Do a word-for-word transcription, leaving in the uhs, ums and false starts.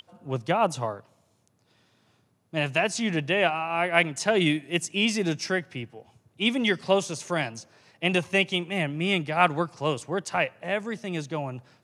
with God's heart. Man, if that's you today, I, I can tell you, it's easy to trick people, even your closest friends, into thinking, man, me and God, we're close, we're tight, everything is going